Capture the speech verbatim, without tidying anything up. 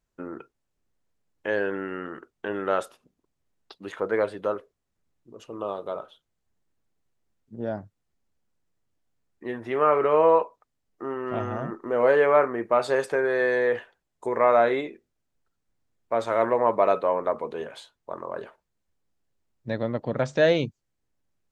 en, en las discotecas y tal. No son nada caras. Ya. Y encima, bro, mmm, Ajá. me voy a llevar mi pase este de currar ahí para sacarlo más barato aún las botellas cuando vaya. ¿De cuando curraste ahí?